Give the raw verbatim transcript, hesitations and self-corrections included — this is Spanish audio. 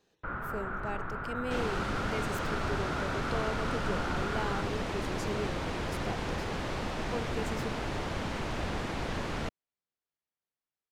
Fue un parto que me desestructuró un poco todo lo que yo hablaba e incluso enseñaba de los partos, porque se